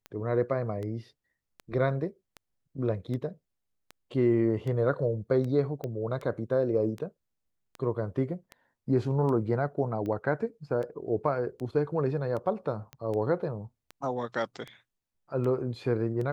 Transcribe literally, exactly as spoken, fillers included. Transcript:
de una arepa de maíz grande, blanquita, que genera como un pellejo, como una capita delgadita, crocantica, y eso uno lo llena con aguacate, o sea, o pa- ¿ustedes cómo le dicen allá? Palta, aguacate, ¿no? Aguacate. A lo- se rellena